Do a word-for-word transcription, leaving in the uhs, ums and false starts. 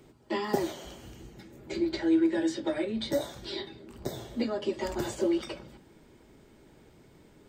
Dad, can you tell you we got a sobriety check? Yeah. Be lucky if that lasts a week.